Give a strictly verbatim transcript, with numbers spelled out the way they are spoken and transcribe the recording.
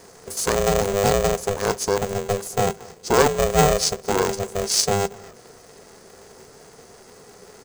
defending a man from outside of a big four. So I'd be very surprised if we see